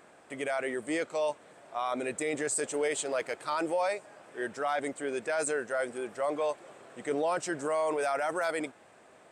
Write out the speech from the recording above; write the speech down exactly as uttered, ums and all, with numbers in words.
to get out of your vehicle um, in a dangerous situation like a convoy, or you're driving through the desert or driving through the jungle. You can launch your drone without ever having to